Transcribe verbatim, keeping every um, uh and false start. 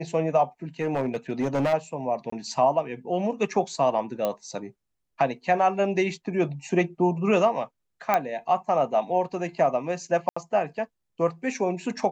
son ya da Abdülkerim oynatıyordu ya da Nelson vardı onun sağlam. Ya, omurga çok sağlamdı Galatasaray'ın. Hani kenarlarını değiştiriyordu, sürekli durduruyordu ama kale, atan adam, ortadaki adam ve defans derken dört beş oyuncusu çok